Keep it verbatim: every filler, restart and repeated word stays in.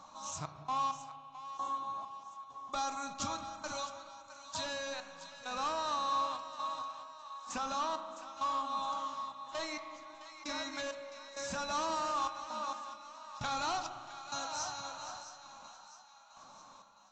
بر تو رو چرا سلام ای سلام